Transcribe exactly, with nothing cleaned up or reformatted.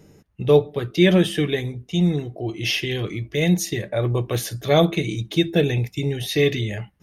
Daug patyrusių lenktynininkų išėjo į pensiją arba pasitraukė į kitą lenktynių seriją.